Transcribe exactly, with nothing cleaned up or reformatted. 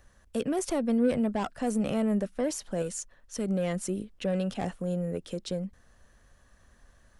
"It must have been written about Cousin Anne in the first place," said Nancy, joining Kathleen in the kitchen.